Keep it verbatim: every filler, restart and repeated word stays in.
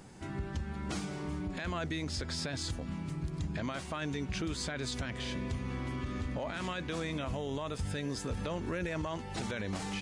Am I being successful? Am I finding true satisfaction? Or am I doing a whole lot of things that don't really amount to very much?